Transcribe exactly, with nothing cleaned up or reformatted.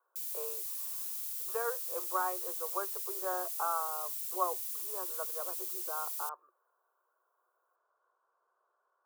a nurse, and Brian is a worship leader. Um, well, he has another job. I think he's a um,